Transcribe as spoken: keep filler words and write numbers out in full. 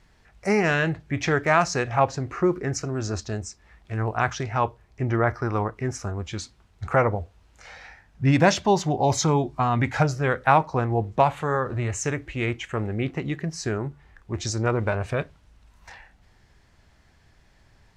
And butyric acid helps improve insulin resistance, and it will actually help indirectly lower insulin, which is incredible. The vegetables will also, um, because they're alkaline, will buffer the acidic pH from the meat that you consume, which is another benefit.